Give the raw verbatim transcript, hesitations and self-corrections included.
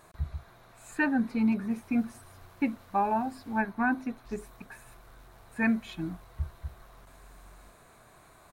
Seventeen existing spitballers were granted this exemption.